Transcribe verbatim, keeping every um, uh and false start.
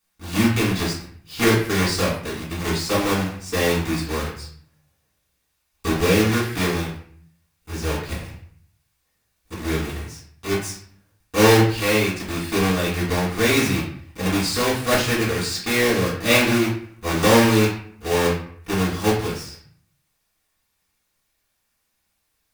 you can just hear it for yourself, that you can hear someone saying these words. The way you're feeling is okay. It really is. It's okay to be feeling like you're going crazy and to be so frustrated or scared or angry or lonely or feeling hopeless.